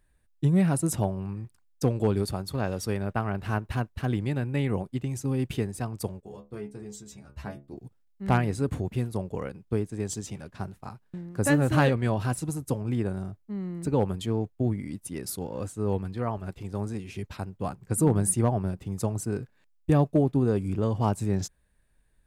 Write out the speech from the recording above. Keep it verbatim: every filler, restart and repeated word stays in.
因为它是从中国流传出来的，所以呢，当然它它它里面的内容一定是会偏向中国对这件事情的态度，嗯、当然也是普遍中国人对这件事情的看法。嗯、可是呢，它有没有它是不是中立的呢？嗯，这个我们就不予解说，而是我们就让我们的听众自己去判断。可是我们希望我们的听众是不要过度的娱乐化这件事。